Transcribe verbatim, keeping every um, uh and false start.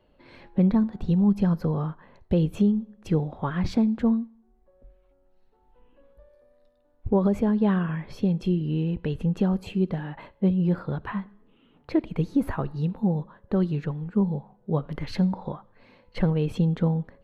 文章的题目叫做《北京九华山庄》。我和肖燕儿现居于北京郊区的温榆河畔，这里的一草一木都已融入我们的生活，成为心中